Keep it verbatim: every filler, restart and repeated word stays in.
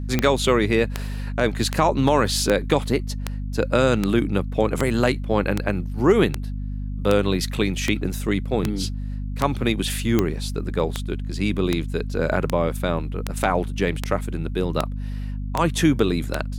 In goal, sorry, here, because um, Carlton Morris uh, got it to earn Luton a point, a very late point, and, and ruined Burnley's clean sheet and three points. Mm. Company was furious that the goal stood because he believed that uh, Adebayo found uh, fouled James Trafford in the build-up. I too believe that.